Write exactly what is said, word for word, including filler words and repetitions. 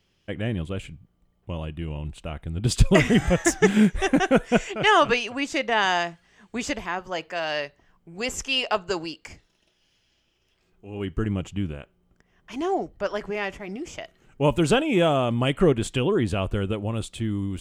Jack Daniels, I should... Well, I do own stock in the distillery, but... No, but we should, uh, we should have, like, a whiskey of the week. Well, we pretty much do that. I know, but, like, we gotta try new shit. Well, if there's any uh, micro distilleries out there that want us to